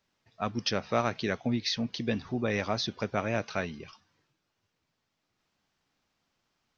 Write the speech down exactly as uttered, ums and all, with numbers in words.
Abou Ja'far acquit la conviction qu'Ibn Hubayra se préparait à trahir.